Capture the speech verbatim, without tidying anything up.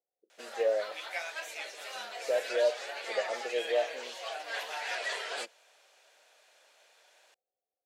der Zeitwert oder andere Sachen.